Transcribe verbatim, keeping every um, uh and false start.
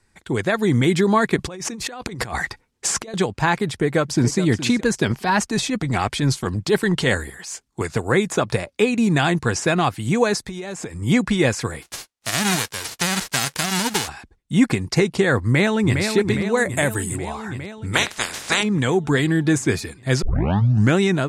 with every major marketplace and shopping cart. Schedule package pickups and see your cheapest and fastest shipping options from different carriers, with rates up to eighty-nine percent off U S P S and U P S rates. And with the Stamps dot com mobile app, you can take care of mailing and mailing, shipping mailing, wherever mailing, you mailing, are. Mailing, mailing. Make the same no-brainer decision as a million other